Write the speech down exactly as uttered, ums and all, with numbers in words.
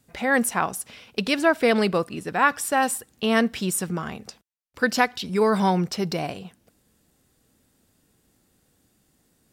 Parents House. It gives our family both ease of access and peace of mind. Protect your home today.